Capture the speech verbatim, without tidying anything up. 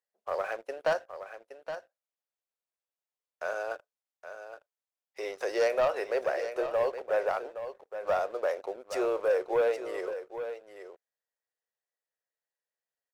hoặc là hai mươi chín Tết, hoặc là hai mươi chín Tết. À, à, thì thời gian đó thì mấy bạn tương đối cũng đã rảnh và mấy bạn cũng chưa về quê nhiều.